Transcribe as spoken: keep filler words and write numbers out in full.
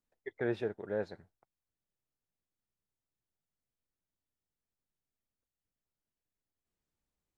كده شركة لازم.